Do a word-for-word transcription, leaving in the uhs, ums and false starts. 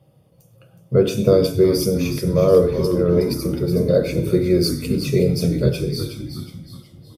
Merchandise based on Shikamaru has been released including action figures, keychains and patches.